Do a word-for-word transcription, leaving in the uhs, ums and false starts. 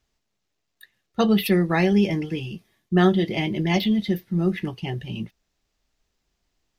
Publisher Riley and Lee mounted an imaginative promotional campaign.